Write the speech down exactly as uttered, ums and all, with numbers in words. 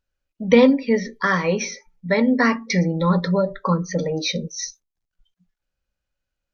Then his eyes went back to the northward constellations.